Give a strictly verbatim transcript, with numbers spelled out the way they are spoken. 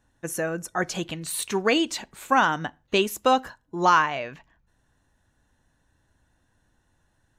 episodes are taken straight from Facebook Live.